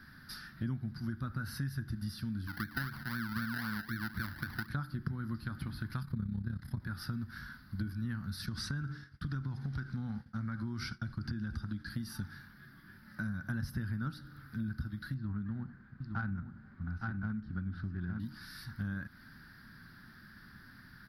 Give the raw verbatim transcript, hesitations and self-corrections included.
Et donc on ne pouvait pas passer cette édition des U P T pour évidemment évoquer Arthur C. Clarke. Et pour évoquer Arthur C. Clarke, on a demandé à trois personnes de venir sur scène. Tout d'abord, complètement à ma gauche, à côté de la traductrice euh, Alastair Reynolds, la traductrice dont le nom est Anne. Voilà, c'est Anne. Anne qui va nous sauver la vie. Euh,